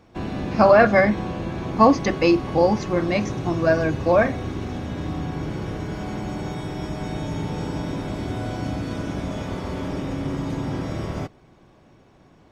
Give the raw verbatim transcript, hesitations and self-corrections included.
However, post-debate polls were mixed on whether Gore